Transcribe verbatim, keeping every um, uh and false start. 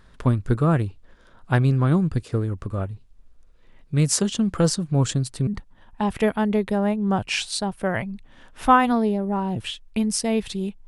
Point Pagadi, I mean my own peculiar Pagadi, made such impressive motions to after undergoing much suffering, finally arrived in safety